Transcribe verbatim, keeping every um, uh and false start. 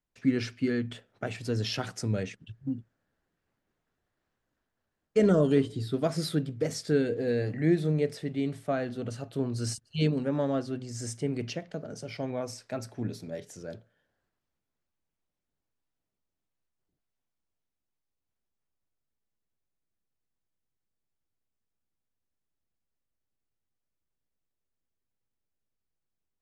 Spiele spielt, beispielsweise Schach zum Beispiel. Genau, richtig. So, was ist so die beste äh, Lösung jetzt für den Fall? So, das hat so ein System und wenn man mal so dieses System gecheckt hat, dann ist das schon was ganz Cooles, um ehrlich zu sein.